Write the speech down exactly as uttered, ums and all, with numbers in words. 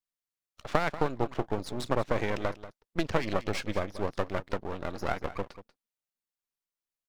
A fákon, bokrokon zúzmara fehér lett, mintha illatos virágzóatag lepte volna el az ágakat.